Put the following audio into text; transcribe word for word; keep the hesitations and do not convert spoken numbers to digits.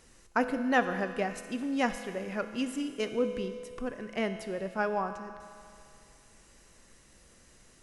I could never have guessed, even yesterday, how easy it would be to put an end to it if I wanted.